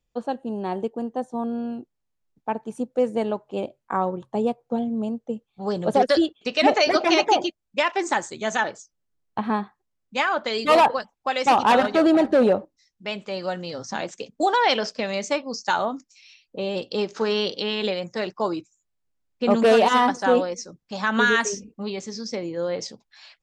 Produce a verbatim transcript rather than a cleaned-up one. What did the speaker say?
Pues al final de cuentas son partícipes de lo que ahorita y actualmente. Bueno, o sea, tú, sí, si quieres te digo que, que, que ya pensaste, ya sabes. Ajá. ¿Ya? ¿O te digo no, cuál, cuál es no, el a ver, tú yo? Dime el tuyo. Ven, te digo el mío, ¿sabes qué? Uno de los que me hubiese gustado eh, eh, fue el evento del COVID. Que okay, nunca hubiese ah, pasado sí. eso. Que jamás sí, sí, sí. hubiese sucedido eso.